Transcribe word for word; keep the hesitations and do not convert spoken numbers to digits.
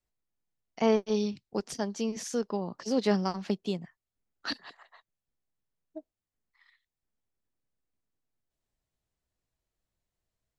哎，我曾经试过，可是我觉得很浪费电啊。